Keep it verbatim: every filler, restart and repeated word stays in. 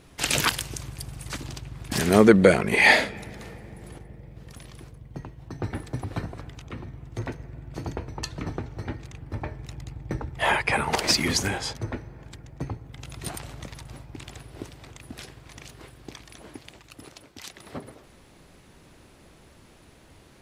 Another bounty. I can always use this.